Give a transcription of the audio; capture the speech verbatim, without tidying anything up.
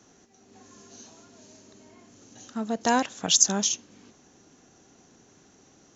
аватар форсаж